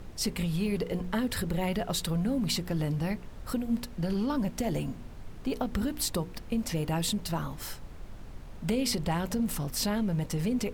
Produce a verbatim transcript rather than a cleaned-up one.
Ze creëerde een uitgebreide astronomische kalender, genoemd de Lange Telling, die abrupt stopt in tweeduizend twaalf. Deze datum valt samen met de winter